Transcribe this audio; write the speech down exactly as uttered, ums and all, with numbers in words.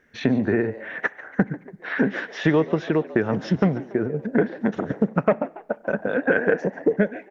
死んで仕事しろっていう話なんですけど